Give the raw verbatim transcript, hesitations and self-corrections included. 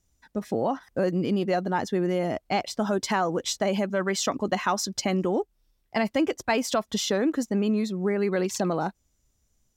before, in any of the other nights we were there, at the hotel, which they have a restaurant called the House of Tandoor. And I think it's based off Dishoom because the menu's really, really similar.